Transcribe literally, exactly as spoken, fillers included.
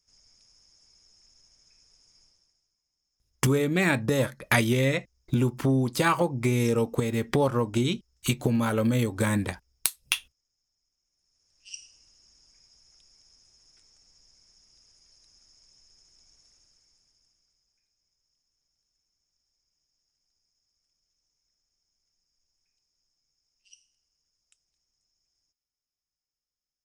Dwe me adek aye lupur chako gero kwede potogi I kumalo me Uganda.